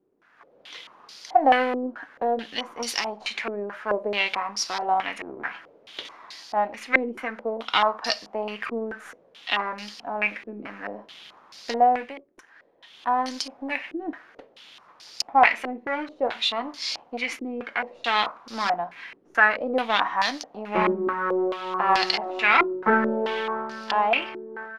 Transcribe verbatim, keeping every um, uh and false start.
Hello, um, this is a tutorial for video games by Lana Del Rey. Um, it's really simple. I'll put the chords, um, I'll link them in the below a bit, and you can go from there. Right, so for introduction, you just need F sharp minor. So in your right hand, you want uh, F sharp, A,